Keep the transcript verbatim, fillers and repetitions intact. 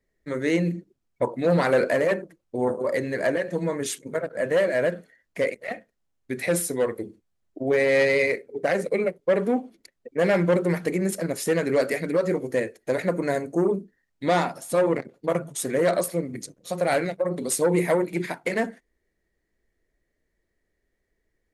ما بين حكمهم على الآلات و- وإن الآلات هم مش مجرد أداة، الآلات كائنات بتحس برضو. وكنت عايز أقول لك برضو إن أنا برضو محتاجين نسأل نفسنا دلوقتي، إحنا دلوقتي روبوتات، طب إحنا كنا هنكون مع ثورة ماركوس اللي هي أصلا بتسبب خطر علينا برضو، بس هو بيحاول يجيب حقنا.